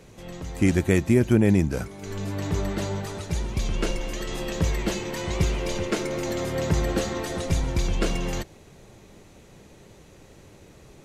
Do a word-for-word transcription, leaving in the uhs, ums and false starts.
في دكايتية انيندا.